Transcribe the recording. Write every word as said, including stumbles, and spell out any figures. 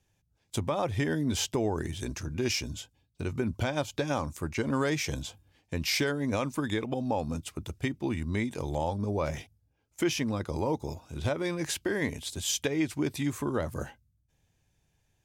It's about hearing the stories and traditions that have been passed down for generations and sharing unforgettable moments with the people you meet along the way. Fishing like a local is having an experience that stays with you forever.